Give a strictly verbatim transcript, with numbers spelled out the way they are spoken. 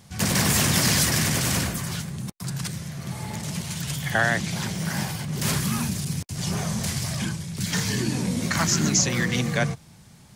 Alright. Constantly say your name, God.